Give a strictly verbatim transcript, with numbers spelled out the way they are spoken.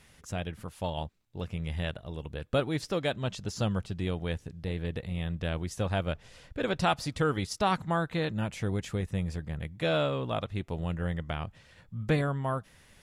Excited for fall, looking ahead a little bit. But we've still got much of the summer to deal with, David, and uh, we still have a bit of a topsy-turvy stock market, not sure which way things are going to go. A lot of people wondering about bear market.